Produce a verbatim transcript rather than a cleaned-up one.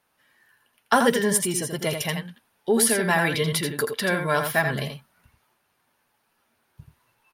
Other dynasties of the Deccan also married into Gupta royal family.